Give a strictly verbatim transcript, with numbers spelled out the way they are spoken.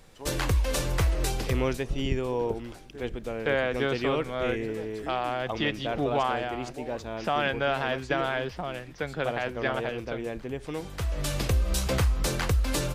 Hemos decidirespecto al anterior eh, 啊，阶级固化呀，商人的孩子将来还是商人，政客的孩子将来还是政客。